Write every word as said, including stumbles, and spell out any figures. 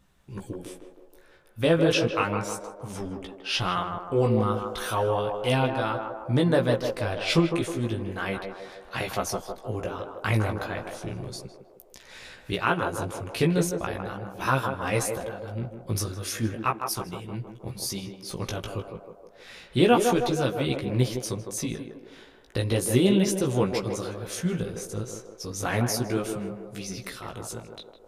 Ein Ruf. Wer will schon Angst, Wut, Scham, Ohnmacht, Trauer, Ärger, Minderwertigkeit, Schuldgefühle, Neid, Eifersucht oder Einsamkeit fühlen müssen? Wir alle sind von Kindesbeinen an wahre Meister darin, unsere Gefühle abzulehnen und sie zu unterdrücken. Jedoch führt dieser Weg nicht zum Ziel. Denn der sehnlichste Wunsch unserer Gefühle ist es, so sein zu dürfen, wie sie gerade sind.